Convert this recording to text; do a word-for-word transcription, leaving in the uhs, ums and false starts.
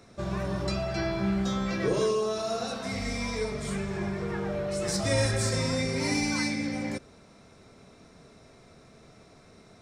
Στη σκέψη